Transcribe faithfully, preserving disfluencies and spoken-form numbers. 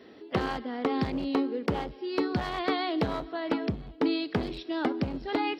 Radharani will bless you and offer you the Krishna prem. So let's